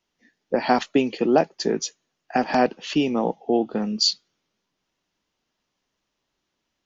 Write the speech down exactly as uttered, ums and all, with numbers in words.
that have been collected have had female organs.